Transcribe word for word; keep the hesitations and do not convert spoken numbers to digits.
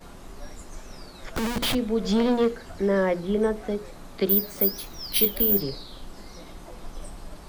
Включи будильник на одиннадцать тридцать четыре.